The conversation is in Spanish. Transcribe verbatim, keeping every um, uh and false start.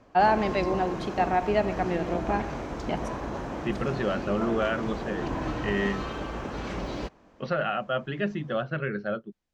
Me pego una duchita rápida, me cambio de ropa, ya está. Sí, pero si vas a un lugar, no sé, eh, o sea, a- aplica si te vas a regresar a tu